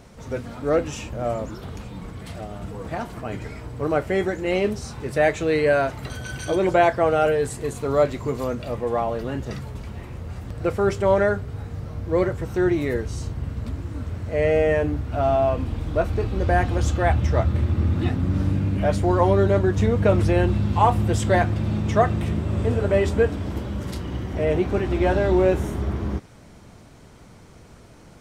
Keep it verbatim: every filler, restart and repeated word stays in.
But Grudge um, uh, Pathfinder, one of my favorite names. It's actually uh, a little background on it. It's, it's the Rudge equivalent of a Raleigh Linton. The first owner rode it for thirty years and um, left it in the back of a scrap truck. Yeah. That's where owner number two comes in, off the scrap truck into the basement, and he put it together with